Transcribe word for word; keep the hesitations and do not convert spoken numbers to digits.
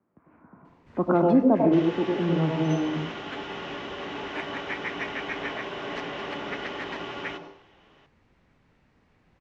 Покажи таблицу умножения.